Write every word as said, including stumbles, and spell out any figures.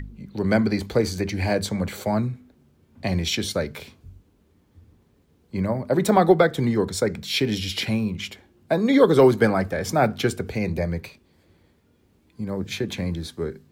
remember these places that you had so much fun. And it's just like, you know, every time I go back to New York, it's like shit has just changed. And New York has always been like that. It's not just the pandemic. You know, shit changes, but